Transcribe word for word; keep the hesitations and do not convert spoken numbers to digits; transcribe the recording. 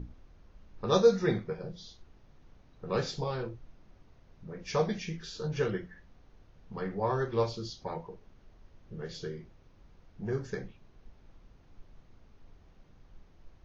Another drink, perhaps? And I smile. My chubby cheeks angelic, my wire glasses sparkle, and I say, no thank you.